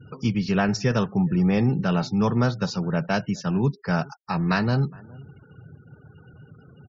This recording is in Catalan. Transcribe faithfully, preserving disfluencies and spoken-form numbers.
i vigilància del compliment de les normes de seguretat i salut que emanen